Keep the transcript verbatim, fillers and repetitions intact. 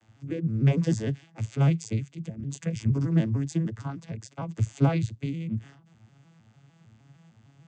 meant as a, a flight safety demonstration, but remember, it's in the context of the flight being